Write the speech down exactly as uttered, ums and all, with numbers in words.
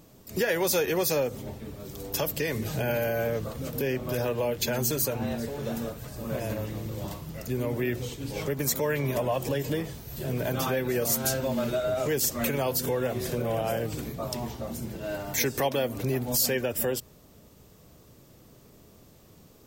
Yeah, it was a it was a tough game. Uh, they they had a lot of chances, and um, you know we we've, we've been scoring a lot lately, and, and today we just we just couldn't outscore them. You know, I should probably have needed to save that first.